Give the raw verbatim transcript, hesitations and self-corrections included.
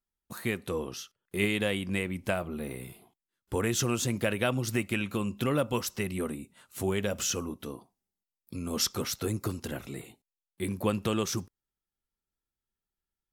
objetos era inevitable. Por eso nos encargamos de que el control a posteriori fuera absoluto. Nos costó encontrarle. En cuanto lo supo,